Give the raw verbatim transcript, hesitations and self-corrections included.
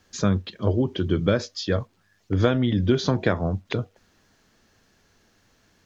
cinq route de Bastia, vingt mille deux cent quarante